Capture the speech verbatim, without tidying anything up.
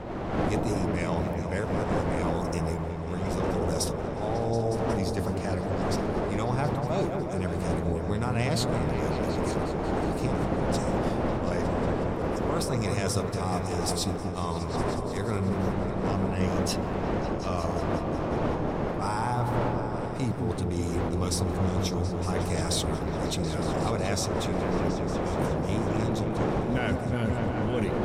Get the email, you verify the email, and it brings up the list of all these different categories. You don't have to vote in every category. We're not asking you to vote in every category. You can't vote to. But the first thing it has up top is to, um, you're going to nominate uh, five people to be the most influential podcaster that you know. I would ask them to eight names. No, no, Woody.